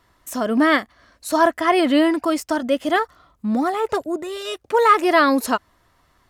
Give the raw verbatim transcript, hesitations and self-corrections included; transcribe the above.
हरूमा सरकारी ऋणको स्तर देखेर मलाई त उदेक पो लागेर आउँछ।